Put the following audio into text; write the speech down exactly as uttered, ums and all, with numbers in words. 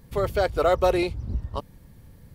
for a fact that our buddy